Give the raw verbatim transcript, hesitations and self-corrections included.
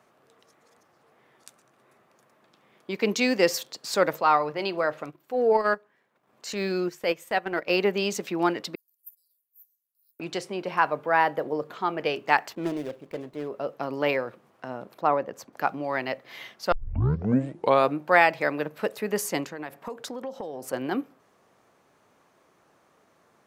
You can do this sort of flower with anywhere from four to, say, seven or eight of these if you want it to be. You just need to have a brad that will accommodate that many if you're going to do a, a layer uh, flower that's got more in it. So um, brad here I'm going to put through the center, and I've poked little holes in them.